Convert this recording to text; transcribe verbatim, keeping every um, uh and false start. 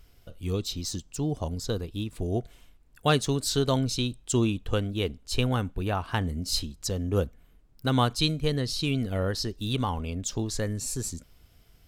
尤其是朱红色的衣服。外出吃东西注意吞咽，千万不要和人起争论。那么今天的幸运儿是乙卯年出生四十